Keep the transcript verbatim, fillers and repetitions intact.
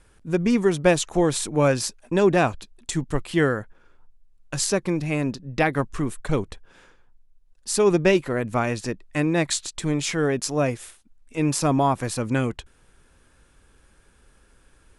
The beaver's best course was, no doubt, to procure a second-hand dagger-proof coat. So the baker advised it, and next to ensure its life in some office of note.